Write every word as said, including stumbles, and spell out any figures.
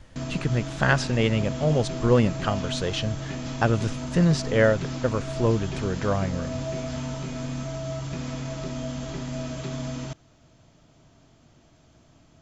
She could make fascinating and almost brilliant conversation out of the thinnest air that ever floated through a drawing room.